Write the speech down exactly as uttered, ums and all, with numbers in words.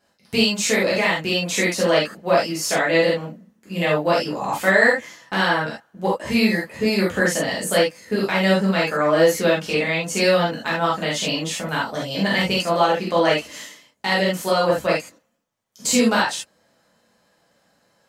being true, again, being true to like what you started and, you know, what you offer, um, wh- who your, who your person is, like who, I know who my girl is, who I'm catering to, and I'm not going to change from that lane. And I think a lot of people like ebb and flow with like too much.